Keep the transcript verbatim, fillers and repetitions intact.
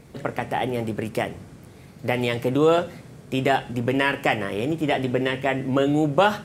perkataan yang diberikan. Dan yang kedua, tidak dibenarkan. Nah, ini tidak dibenarkan mengubah